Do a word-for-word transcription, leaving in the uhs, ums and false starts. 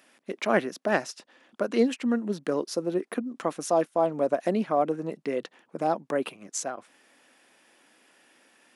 It tried its best, but the instrument was built so that it couldn't prophesy fine weather any harder than it did without breaking itself.